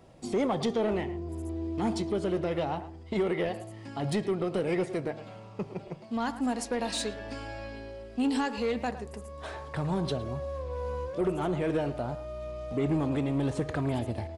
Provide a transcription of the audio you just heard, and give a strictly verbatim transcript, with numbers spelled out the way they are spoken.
Same ಅಜ್ಜಿ ಥರನೇ. ನಾನು ಚಿಕ್ಕ ವಯಸ್ಸಲ್ಲಿದ್ದಾಗ ಇವ್ರಿಗೆ ಅಜ್ಜಿ ತುಂಡು ಅಂತ ರೇಗಿಸ್ತಿದ್ದೆ. ಮಾತು ಮರೆಸ್ಬೇಡ ಶ್ರೀ, ನೀನು ಹಾಗೆ ಹೇಳ್ಬಾರ್ದಿತ್ತು. ಕಮಾನ್ ಜಾನು, ನೋಡು ನಾನು ಹೇಳಿದೆ ಅಂತ ಬೇಬಿ ಮಮ್ಗೆ ನಿನ್ನ ಮೇಲೆ ಸಿಟ್ಟು ಕಮ್ಮಿ ಆಗಿದೆ.